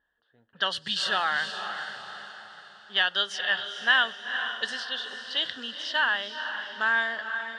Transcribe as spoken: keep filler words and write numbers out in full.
Dat is bizar. Ja, dat is echt... Nou, het is dus op zich niet saai, maar...